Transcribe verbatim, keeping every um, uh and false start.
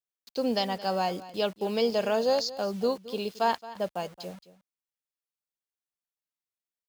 Costum d'anar a cavall i el pomell de roses el duu qui li fa de patge.